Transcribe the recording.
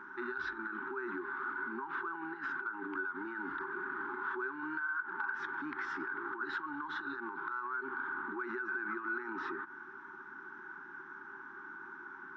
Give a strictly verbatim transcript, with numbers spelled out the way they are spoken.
ellas en el cuello. No fue un estrangulamiento, fue una asfixia. Por eso no se le notaban huellas de violencia.